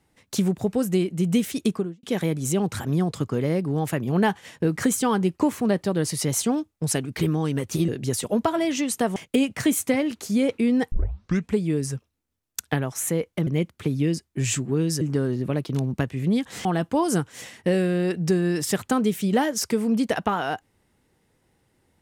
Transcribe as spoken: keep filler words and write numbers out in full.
qui vous propose des, des défis écologiques à réaliser entre amis, entre collègues ou en famille. On a euh, Christian, un des cofondateurs de l'association. On salue Clément et Mathilde, bien sûr. On parlait juste avant. Et Christelle, qui est une playeuse. Alors, c'est Mnet, playeuse, joueuse, de, voilà, qui n'ont pas pu venir. On la pose euh, de certains défis. Là, ce que vous me dites... À part,